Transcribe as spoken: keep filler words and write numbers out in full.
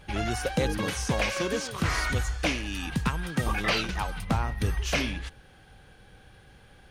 Well, it's the Xmas song. So this Christmas Eve, I'm gonna lay out by the tree.